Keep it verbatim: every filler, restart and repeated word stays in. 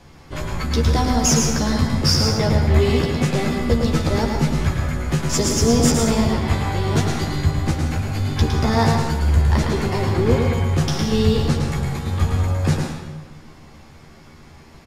Kita masukkan soda kue dan penyedap sesuai selera ya. Kita aduk-aduk.